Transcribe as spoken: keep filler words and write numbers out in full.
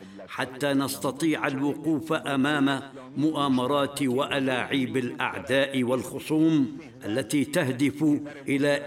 حتى نستطيع الوقوف أمام مؤامرات وألاعيب الأعداء والخصوم التي تهدف إلى